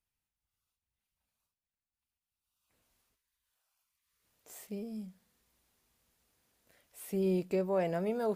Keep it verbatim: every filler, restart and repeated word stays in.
Sí, sí, qué bueno. A mí me